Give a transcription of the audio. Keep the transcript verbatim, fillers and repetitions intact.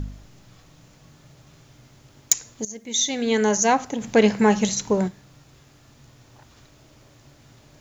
запиши меня на завтра в парикмахерскую